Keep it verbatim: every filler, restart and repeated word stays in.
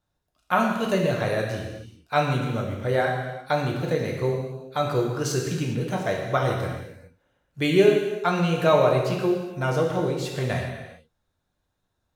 आं फोथायनो हाया दि आंनि बिमा-बिफाया आंनि फोथायनायखौ आंखौ गोसो फिदिंनो थाखाय बाहायगोन। बेयो आंनि गावारिथिखौ नाजावथावै सिफायनाय।